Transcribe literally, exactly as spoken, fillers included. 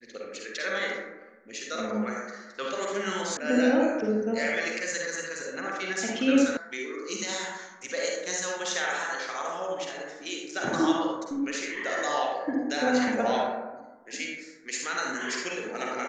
نتورك مش رجع ما مش يضرب واحد لو طلبت منه نص لا لا اعملي كذا كذا كذا. انما في ناس بيقولوا ايه ده دي بقت كذا وماشيه على حق شعرها ومش عارف ايه. لا ده عبط ماشي، ده ده عبط، ده عبط ماشي. مش معنى ان مش كل انا